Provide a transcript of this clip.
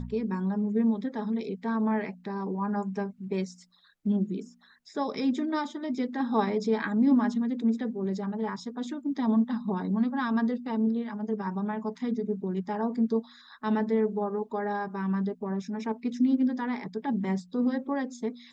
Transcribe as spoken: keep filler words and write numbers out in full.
থাকে বাংলা মুভির মধ্যে, তাহলে এটা আমার একটা one of the best movies. So এই জন্য আসলে যেটা হয় যে আমিও মাঝে মাঝে, তুমি যেটা বলে যে আমাদের আশেপাশেও কিন্তু এমনটা হয়, মনে করো আমাদের ফ্যামিলির, আমাদের বাবা মার কথাই যদি বলি, তারাও কিন্তু আমাদের বড় করা বা আমাদের পড়াশোনা সবকিছু নিয়ে কিন্তু তারা এতটা ব্যস্ত হয়ে পড়েছে